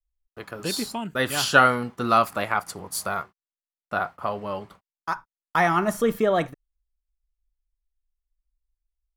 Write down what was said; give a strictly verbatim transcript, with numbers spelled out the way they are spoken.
because they'd be fun. They've yeah. shown the love they have towards that that whole world. I, I honestly feel like